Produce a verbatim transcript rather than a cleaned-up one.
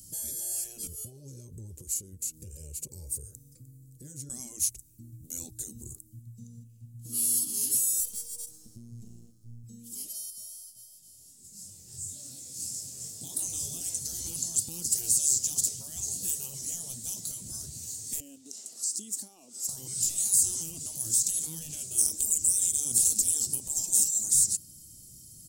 knowing the land and all the outdoor pursuits it has to offer. Here's your host, Bill Cooper. Welcome to the Living the Dream Outdoors podcast. This is Justin Braille, and I'm here with Bill Cooper and Steve Cobb from J S M Outdoors. Steve, how are you doing today? I'm doing great. I'm going to tell you, I'm a little hoarse.